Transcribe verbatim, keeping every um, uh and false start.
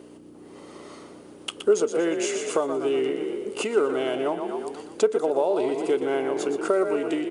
Here's a page from the Keyer manual, typical of all the Heathkit manuals, incredibly detailed.